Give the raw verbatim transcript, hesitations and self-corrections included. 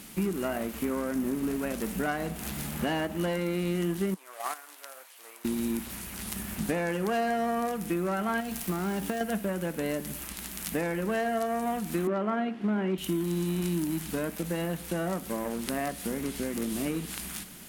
You like your newly wedded bride that lays in your arms asleep. Very well, do I like my feather, feather bed. Very well, do I like my sheep. But the best of all, that pretty, pretty maid